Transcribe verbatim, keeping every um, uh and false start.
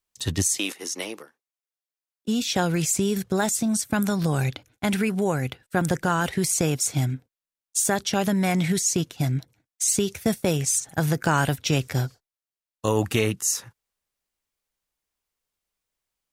to deceive his neighbor. He shall receive blessings from the Lord and reward from the God who saves him. Such are the men who seek him, seek the face of the God of Jacob. O gates,